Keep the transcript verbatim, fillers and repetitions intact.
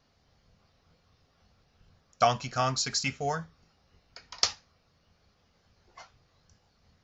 Donkey Kong sixty-four.